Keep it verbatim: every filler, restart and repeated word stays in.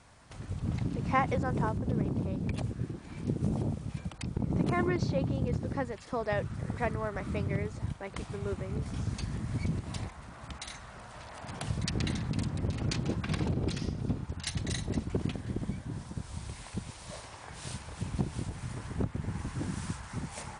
The cat is on top of the rain cake. If the camera is shaking, it's because it's pulled out. I'm trying to warm my fingers by keep them moving.